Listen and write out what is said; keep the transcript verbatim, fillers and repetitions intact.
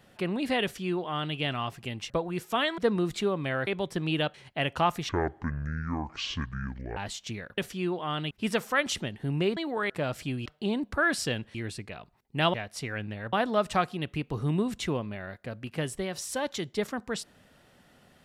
And we've had a few on again, off again, but we finally moved to America, able to meet up at a coffee shop in New York City last year. A few on. A, he's a Frenchman who made me work a few in person years ago. Now that's here and there. I love talking to people who move to America because they have such a different perspective.